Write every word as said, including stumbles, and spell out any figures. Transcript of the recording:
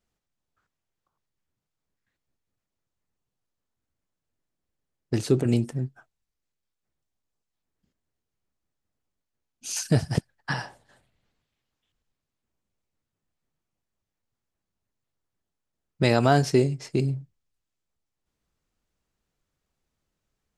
El Super Nintendo. Mega Man, sí, sí.